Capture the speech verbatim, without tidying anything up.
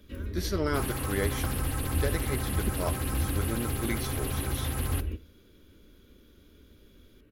This allowed the creation of dedicated departments within the police forces.